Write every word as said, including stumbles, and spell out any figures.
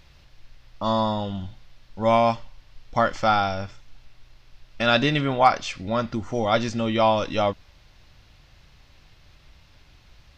um Raw Part Five, and I didn't even watch one through four. I just know y'all y'all